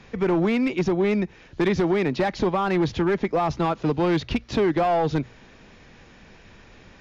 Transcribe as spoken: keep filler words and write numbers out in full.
But a win is a win that is a win. And Jack Silvani was terrific last night for the Blues. Kicked two goals and